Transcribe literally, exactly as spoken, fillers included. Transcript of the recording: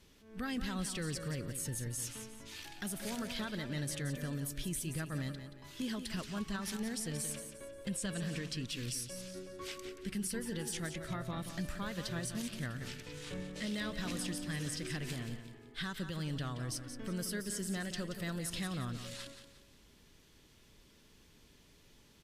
Brian Pallister is great with scissors. As a former cabinet minister in Philman's P C government, he helped cut one thousand nurses and seven hundred teachers. The Conservatives tried to carve off and privatize home care. And now Pallister's plan is to cut again, half a billion dollars from the services Manitoba families count on.